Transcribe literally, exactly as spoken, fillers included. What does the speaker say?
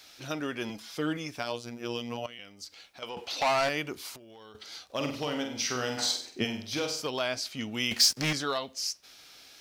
one hundred thirty thousand Illinoisans have applied for unemployment insurance in just the last few weeks. These are out.